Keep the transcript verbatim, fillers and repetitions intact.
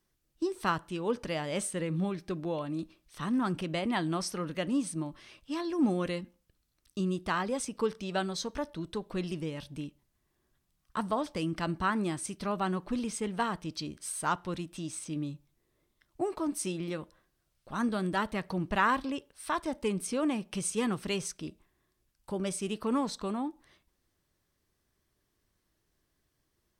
Infatti, oltre ad essere molto buoni, fanno anche bene al nostro organismo e all'umore. In Italia si coltivano soprattutto quelli verdi. A volte in campagna si trovano quelli selvatici, saporitissimi. Un consiglio: quando andate a comprarli, fate attenzione che siano freschi. Come si riconoscono?